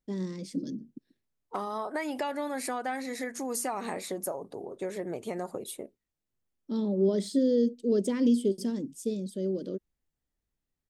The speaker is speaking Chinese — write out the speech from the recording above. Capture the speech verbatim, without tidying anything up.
啊什么的。哦，那你高中的时候，当时是住校还是走读？就是每天都回去？嗯，我是我家离学校很近，所以我都